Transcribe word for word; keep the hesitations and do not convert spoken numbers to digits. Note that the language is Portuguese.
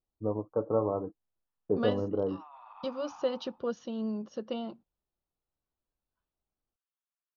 Não vou ficar travado aqui, tentando Mas lembrar isso. e você, tipo assim, você tem